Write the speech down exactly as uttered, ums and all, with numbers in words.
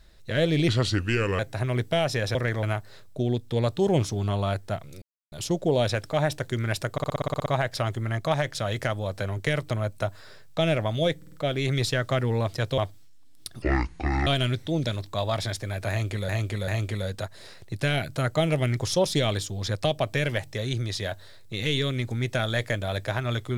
Ja Elli lisäsi vielä, että hän oli pääsiäisen torilla kuullut tuolla Turun suunnalla, että sukulaiset kaksikymmentä kahdeksankymmentäkahdeksan ikävuoteen on kertonut, että Kanerva moikkaili ihmisiä kadulla ja tuo aina nyt tuntenutkaan varsinaisesti näitä henkilöitä, henkilöitä, henkilöitä. Niin tämä, tämä Kanervan niin kuin sosiaalisuus ja tapa tervehtiä ihmisiä niin ei ole niin kuin mitään legendaa. Eli hän oli kyllä